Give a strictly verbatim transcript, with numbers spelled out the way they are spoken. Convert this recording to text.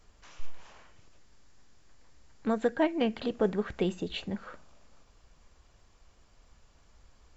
музыкальные клипы двухтысячных